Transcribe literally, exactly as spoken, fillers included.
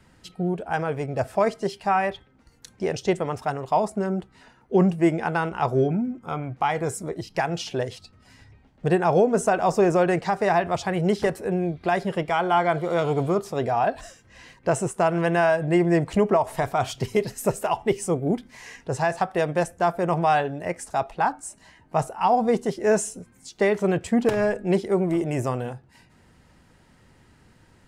Gut, einmal wegen der Feuchtigkeit, die entsteht, wenn man es rein und rausnimmt, und wegen anderen Aromen. Ähm, beides wirklich ganz schlecht. Mit den Aromen ist es halt auch so, ihr sollt den Kaffee halt wahrscheinlich nicht jetzt im gleichen Regal lagern wie euer Gewürzregal. Das ist dann, wenn er neben dem Knoblauchpfeffer steht, ist das auch nicht so gut. Das heißt, habt ihr am besten dafür nochmal einen extra Platz. Was auch wichtig ist, stellt so eine Tüte nicht irgendwie in die Sonne.